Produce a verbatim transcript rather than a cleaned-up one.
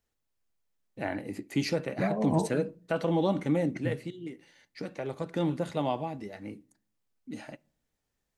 يعني في في شويه لا حتى هو المسلسلات بتاعت رمضان كمان تلاقي في شويه علاقات كده متداخله مع بعض يعني.